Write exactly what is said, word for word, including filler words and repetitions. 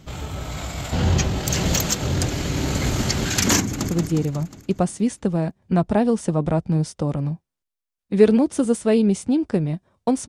в дерево и, посвистывая, направился в обратную сторону. Вернуться за своими снимками он сможет